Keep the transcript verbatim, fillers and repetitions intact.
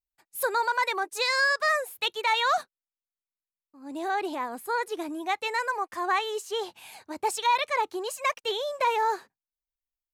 そのままでも十分素敵だよ。お料理やお掃除が苦手なのも可愛いし、私がやるから気にしなくていいんだよ。